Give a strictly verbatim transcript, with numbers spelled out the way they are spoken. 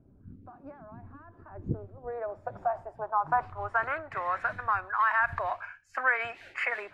But yeah, I have had some real successes with my vegetables, and indoors at the moment I have got three chili